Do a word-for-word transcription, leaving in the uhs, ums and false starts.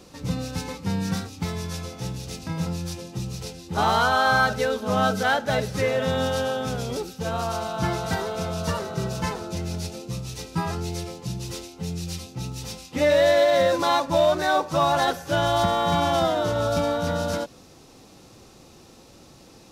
Adeus, rosa da esperança. Que magoou meu coração.